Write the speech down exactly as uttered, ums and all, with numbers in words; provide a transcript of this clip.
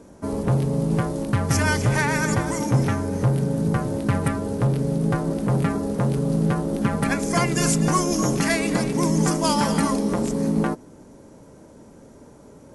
Jack had a groove, and from this groove came the grooves of all grooves.